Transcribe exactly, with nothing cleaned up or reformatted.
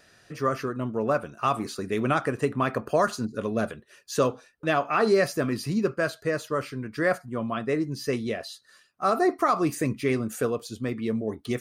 rusher at number eleven. Obviously, they were not going to take Micah Parsons at eleven. So now I asked them, is he the best pass rusher in the draft in your mind? They didn't say yes. Uh, they probably think Jalen Phillips is maybe a more gifted